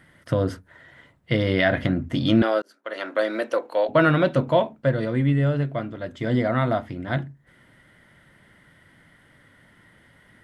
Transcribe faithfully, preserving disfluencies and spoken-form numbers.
Todos eh, argentinos. Por ejemplo, a mí me tocó, bueno, no me tocó, pero yo vi videos de cuando las Chivas llegaron a la final.